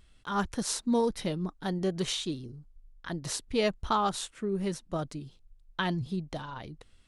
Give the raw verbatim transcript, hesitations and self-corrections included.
Arthur smote him under the shield, and the spear passed through his body, and he died.